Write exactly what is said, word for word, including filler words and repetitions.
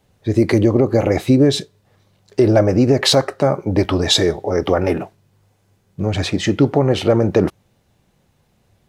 Es decir, que yo creo que recibes en la medida exacta de tu deseo o de tu anhelo. ¿No es así? Si tú pones realmente el